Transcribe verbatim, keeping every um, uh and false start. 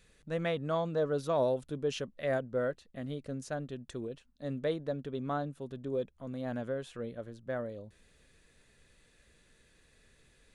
They made known their resolve to Bishop Eadbert, and he consented to it, and bade them to be mindful to do it on the anniversary of his burial.